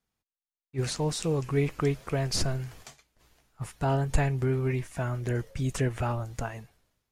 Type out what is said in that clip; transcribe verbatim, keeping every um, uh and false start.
He was also a great-great-grandson of Ballantine Brewery founder Peter Valentine.